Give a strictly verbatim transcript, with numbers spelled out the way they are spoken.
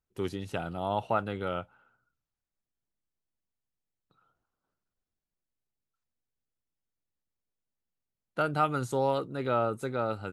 独行侠，然后换那个但他们说那个这个很